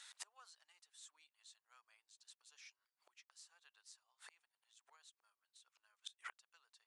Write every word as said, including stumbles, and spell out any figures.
There was a native sweetness in Romaine's disposition, which asserted itself even in his worst moments of nervous irritability.